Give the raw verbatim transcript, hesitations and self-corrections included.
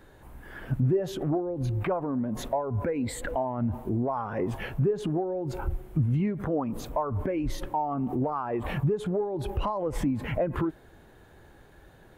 This world's governments are based on lies. This world's viewpoints are based on lies. This world's policies and